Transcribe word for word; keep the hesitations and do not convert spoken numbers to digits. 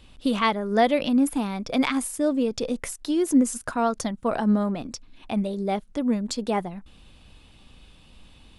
He had a letter in his hand and asked Sylvia to excuse Missus Carleton for a moment, and they left the room together.